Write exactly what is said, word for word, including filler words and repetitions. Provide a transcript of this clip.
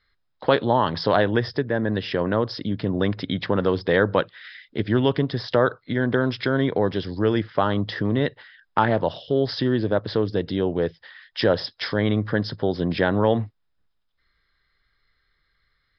quite long. So I listed them in the show notes. You can link to each one of those there. But if you're looking to start your endurance journey or just really fine tune it, I have a whole series of episodes that deal with just training principles in general.